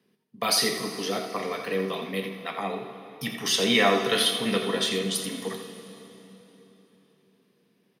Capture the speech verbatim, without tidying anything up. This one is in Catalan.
Va ser proposat per la Creu del Mèrit Naval i posseïa altres condecoracions d'importància.